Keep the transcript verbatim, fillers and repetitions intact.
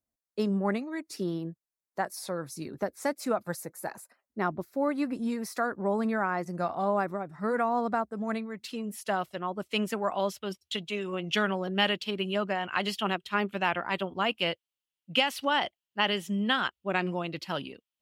a morning routine that serves you, that sets you up for success. Now, before you you start rolling your eyes and go, oh, I've, I've heard all about the morning routine stuff and all the things that we're all supposed to do and journal and meditate and yoga, and I just don't have time for that or I don't like it. Guess what? That is not what I'm going to tell you.